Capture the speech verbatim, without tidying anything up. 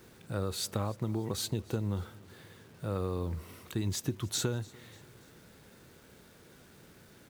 stát nebo vlastně ten, ty instituce